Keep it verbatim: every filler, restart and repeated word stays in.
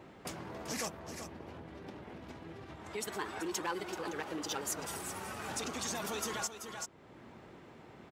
Here's the plan. We need to rally the people and direct them into Jala's square. Taking pictures now before they tear gas.